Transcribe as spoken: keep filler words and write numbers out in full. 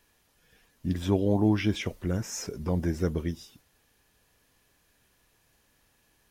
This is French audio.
Ils auront logé sur place dans des abris.